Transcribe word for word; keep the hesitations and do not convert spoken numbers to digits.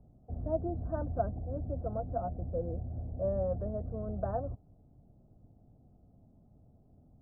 بعدش هم شانسیه که شما چه آفیسری بهتون برمیخوره